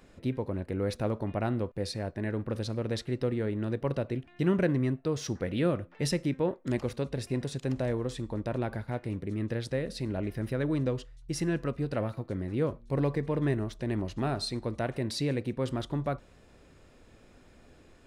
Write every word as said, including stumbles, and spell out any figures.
equipo con el que lo he estado comparando, pese a tener un procesador de escritorio y no de portátil, tiene un rendimiento superior. Ese equipo me costó trescientos setenta euros sin contar la caja que imprimí en tres D, sin la licencia de Windows y sin el propio trabajo que me dio, por lo que por menos tenemos más, sin contar que en sí el equipo es más compacto